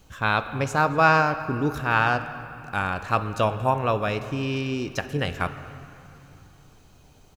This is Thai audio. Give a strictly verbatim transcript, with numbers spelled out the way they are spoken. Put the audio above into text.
ครับไม่ทราบว่าคุณลูกค้าอ่าทำจองห้องเราไว้ที่จากที่ไหนครับ